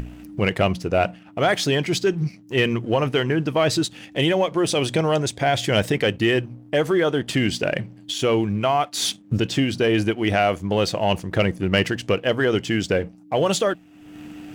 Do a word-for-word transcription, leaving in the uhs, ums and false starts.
when it comes to that. I'm actually interested in one of their new devices. And you know what, Bruce? I was going to run this past you, and I think I did. Every other Tuesday, so not the Tuesdays that we have Melissa on from Cutting Through the Matrix, but every other Tuesday, I want to start